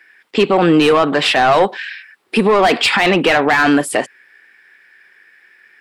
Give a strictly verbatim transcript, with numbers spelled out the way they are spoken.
people knew of the show, people were like trying to get around the system.